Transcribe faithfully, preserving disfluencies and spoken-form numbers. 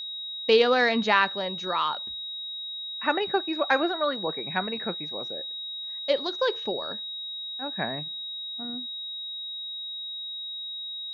Baylor and Jacqueline drop. How many cookies? I wasn't really looking. How many cookies was it? It looked like four. Okay. Um,